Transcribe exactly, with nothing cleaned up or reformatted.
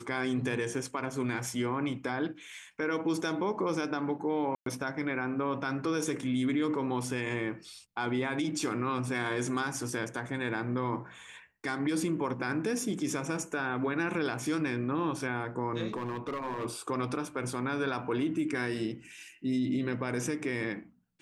busca intereses para su nación y tal, pero pues tampoco, o sea, tampoco está generando tanto desequilibrio como se había dicho, ¿no? O sea, es más, o sea, está generando cambios importantes y quizás hasta buenas relaciones, ¿no? O sea, con, con otros, con otras personas de la política y, y, y me parece que